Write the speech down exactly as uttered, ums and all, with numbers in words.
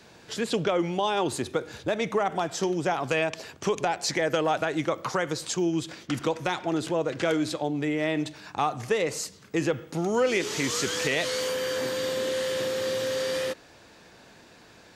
This will go miles, this, but let me grab my tools out of there, put that together like that. You've got crevice tools, you've got that one as well that goes on the end. Uh, this is a brilliant piece of kit.